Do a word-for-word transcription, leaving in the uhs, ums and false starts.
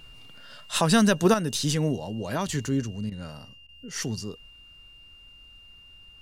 好像在不断的提醒我，我要去追逐那个数字。